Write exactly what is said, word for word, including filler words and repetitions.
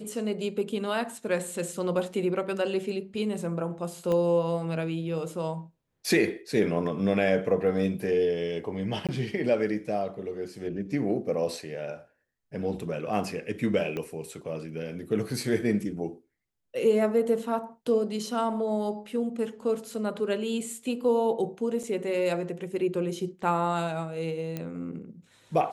Edizione di Pechino Express e sono partiti proprio dalle Filippine, sembra un posto meraviglioso. Sì, sì, non, non è propriamente come immagini la verità quello che si vede in T V, però sì, è, è molto bello. Anzi, è più bello forse quasi de- di quello che si vede in T V. E avete fatto, diciamo, più un percorso naturalistico oppure siete- avete preferito le città? E...